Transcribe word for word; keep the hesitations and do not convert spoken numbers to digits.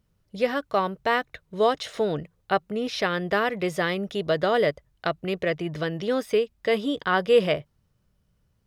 यह compact watch phone, अपनी शानदार डिज़ाइन की बदौलत, अपने प्रतिद्वंदियों से कहीं आगे है.